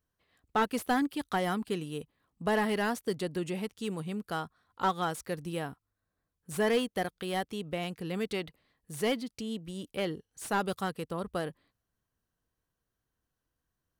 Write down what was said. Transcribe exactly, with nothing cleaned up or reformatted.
پاکستان کے قیام کے لیے براہ راست جدوجہد کی مہم کا آغاز کر دیا زرعی ترقیاتی bank limited Z T B L سابقہ کے طور پر